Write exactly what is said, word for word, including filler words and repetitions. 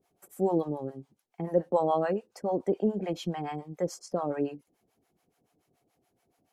full moon, and the boy told the Englishman the story.